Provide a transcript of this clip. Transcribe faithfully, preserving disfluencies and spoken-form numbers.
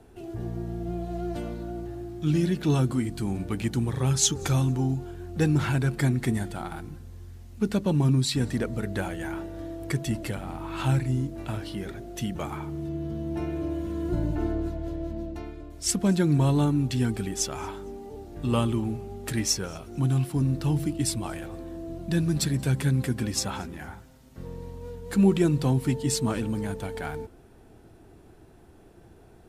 Lirik lagu itu begitu merasuk kalbu dan menghadapkan kenyataan betapa manusia tidak berdaya ketika hari akhir tiba. Sepanjang malam dia gelisah. Lalu Krisa menelpon Taufik Ismail dan menceritakan kegelisahannya. Kemudian Taufik Ismail mengatakan,